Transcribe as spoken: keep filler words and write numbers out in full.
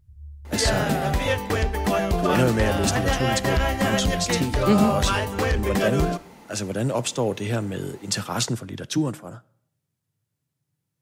Altså, du ender jo med at læse litteraturvidenskab på universitetet mm-hmm. også. Men hvordan, altså, hvordan opstår det her med interessen for litteraturen for dig?